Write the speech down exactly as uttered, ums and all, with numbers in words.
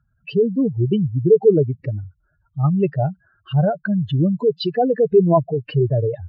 ᱠᱷᱮᱞ ᱫᱚ ᱦᱩᱰᱤᱧ ᱜᱤᱫᱽᱨᱟᱹ ᱠᱚ ᱞᱟᱹᱜᱤᱫ ᱠᱟᱱᱟ᱾ ᱟᱢ ᱞᱮᱠᱟ ᱦᱟᱨᱟᱜ ᱠᱟᱱ ᱡᱩᱣᱟᱹᱱ ᱠᱚ ᱪᱮᱠᱟ ᱞᱮᱠᱟᱛᱮ ᱱᱚᱣᱟ ᱠᱚ ᱠᱷᱮᱞ ᱫᱟᱲᱮᱭᱟᱜᱼᱟ?